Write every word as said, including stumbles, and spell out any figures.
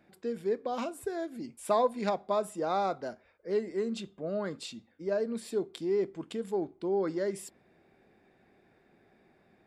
tv barra zev. Salve, rapaziada, endpoint, e aí não sei o que, porque voltou, e aí...